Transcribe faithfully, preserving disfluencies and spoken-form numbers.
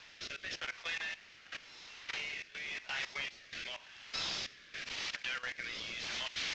Mister Cleaner is with a wet mop. I don't recommend using a mop.